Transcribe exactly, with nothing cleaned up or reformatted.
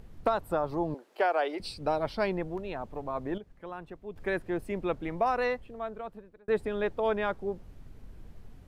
Să ajung chiar aici, dar așa e nebunia probabil, că la început crezi că e o simplă plimbare și numai într-o dată te trezești în Letonia cu